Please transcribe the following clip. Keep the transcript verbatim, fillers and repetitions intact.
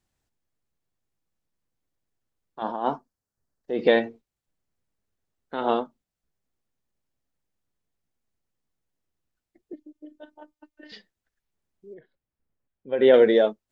हाँ हाँ। ठीक है। हाँ हाँ। बढ़िया बढ़िया।